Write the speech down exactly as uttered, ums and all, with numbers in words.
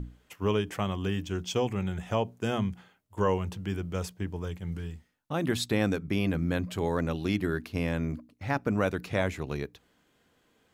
really trying to lead your children and help them grow and to be the best people they can be. I understand that being a mentor and a leader can happen rather casually. At